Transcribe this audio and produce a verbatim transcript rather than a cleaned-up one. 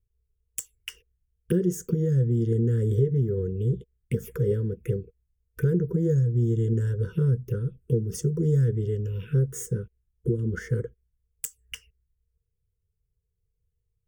Arisiko yabiire nayiha ebiyooni efuka yamutema kandi oku yabiire nabihaata omutsyo ogu yabiire nahatisa gwamushara.